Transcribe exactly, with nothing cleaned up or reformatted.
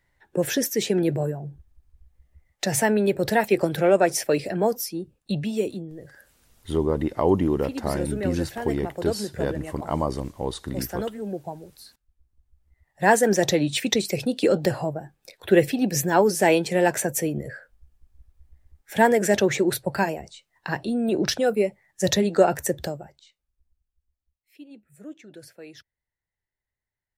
bo wszyscy się mnie boją. Czasami nie potrafię kontrolować swoich emocji i biję innych. Sogar die Audiodateien dieses Projektes werden von Amazon ausgeliefert. Postanowił mu pomóc. Razem zaczęli ćwiczyć techniki oddechowe, które Filip znał z zajęć relaksacyjnych. Franek zaczął się uspokajać, a inni uczniowie zaczęli go akceptować. Filip wrócił do swojej szkoły.